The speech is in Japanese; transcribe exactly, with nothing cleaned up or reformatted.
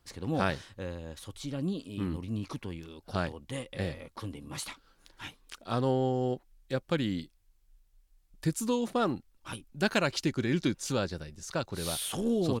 ですけども、はい、えー、そちらに乗りに行くということで、うん、はい、えー、組んでみました、はい、あのー、やっぱり鉄道ファンだから来てくれるというツアーじゃないですか、これは。そう